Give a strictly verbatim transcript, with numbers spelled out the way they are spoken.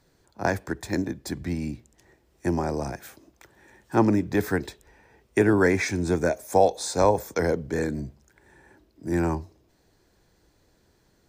I've pretended to be in my life. How many different iterations of that false self there have been, you know.